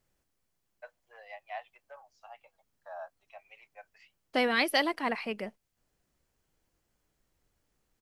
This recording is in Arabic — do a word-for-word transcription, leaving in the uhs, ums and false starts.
بجد يعني عاش جدا، وانصحك انك آه، تكملي بجد فيه. طيب، عايز اسالك على حاجه.